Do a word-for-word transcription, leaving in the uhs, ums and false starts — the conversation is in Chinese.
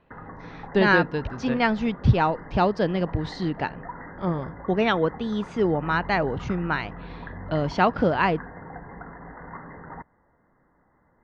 对对对对，尽量去调调整那个不适感。嗯，我跟你讲，我第一次我妈带我去买呃小可爱